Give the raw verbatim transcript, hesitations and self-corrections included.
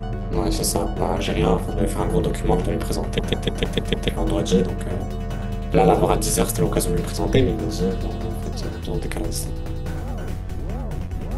Ouais, c'est ça. Bah, j'ai rien. Faudrait faire un gros document pour lui présenter tel, tel, tel, tel, tel, tel vendredi. Donc euh, là, l'avoir à dix heures, c'était l'occasion de lui présenter, mais il m'a dit, non, en fait, on décale ça.